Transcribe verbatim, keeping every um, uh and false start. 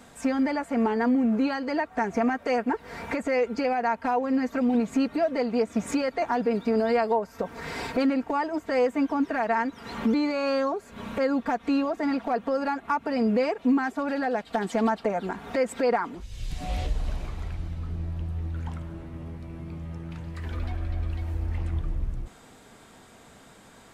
de la Semana Mundial de Lactancia Materna, que se llevará a cabo en nuestro municipio del diecisiete al veintiuno de agosto, en el cual ustedes encontrarán videos educativos en el cual podrán aprender más sobre la lactancia materna. Te esperamos.